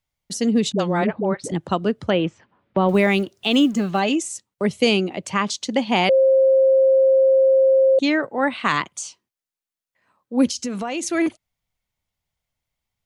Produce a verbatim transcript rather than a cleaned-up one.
person who shall ride a horse in a public place while wearing any device or thing attached to the head, gear, or hat. Which device or